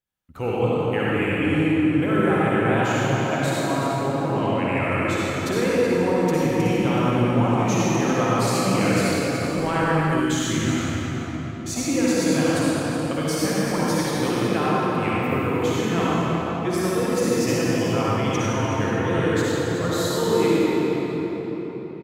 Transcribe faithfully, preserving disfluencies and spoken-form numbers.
Colon, Airbnb, Marriott International, Exxon, along with many others. Today we're going to take a deep dive into one issue here about C B S acquiring Oakstreet. C B S's announcement of its ten point six billion dollars deal for Oak Street Health is the latest example of how major healthcare players are slowly